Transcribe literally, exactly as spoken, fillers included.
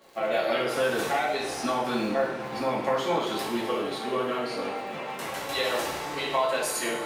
I got, like I said, it's, it's nothing, it's nothing personal. It's just we thought it was cool, I guess. So. Yeah, we apologize too.